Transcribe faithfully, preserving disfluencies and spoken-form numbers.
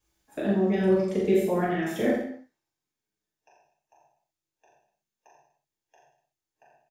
And we're going to look at the before and after.